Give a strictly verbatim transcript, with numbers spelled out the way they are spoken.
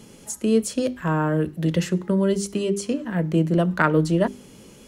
দিয়েছি আর দুইটা শুকনো মরিচ দিয়েছি আর দিয়ে দিলাম কালো জিরা।